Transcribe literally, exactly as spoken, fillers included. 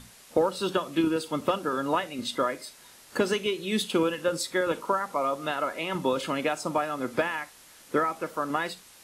Horses don't do this when thunder and lightning strikes because they get used to it. It doesn't scare the crap out of them out of ambush. When they got somebody on their back, they're out there for a nice